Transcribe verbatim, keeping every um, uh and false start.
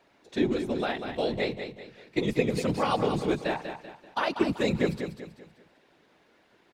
Two was the land Vulgate. Can you think of some problems with that? I can think of